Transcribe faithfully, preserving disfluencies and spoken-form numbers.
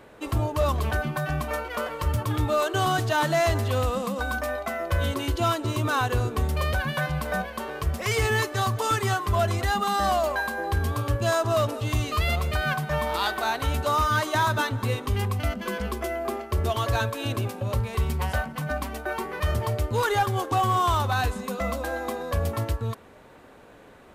Ifubo Mbono challenge Ini jonji madomi Iyere kakbori ambori debo Kebong Jesus Agbani go ayabantemi Gongo kambini fogeri Kuri angu bongo basio